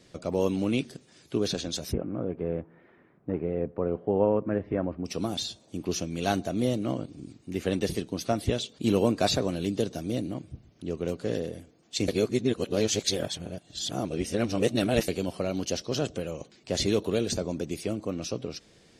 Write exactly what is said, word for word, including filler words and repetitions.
Acabó en Múnich, tuve esa sensación, ¿no? de que de que por el juego merecíamos mucho más, incluso en Milán también, ¿no? En diferentes circunstancias, y luego en casa con el Inter también, ¿no? Yo creo que sin que yo quiera que ellos exeras, ¿verdad? Dicen, hay que mejorar muchas cosas, pero que ha sido cruel esta competición con nosotros.